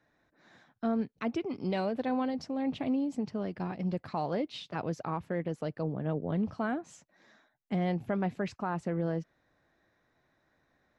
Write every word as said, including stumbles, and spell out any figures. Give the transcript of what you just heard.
Um, I didn't know that I wanted to learn Chinese until I got into college. That was offered as like a one oh one class. And from my first class, I realized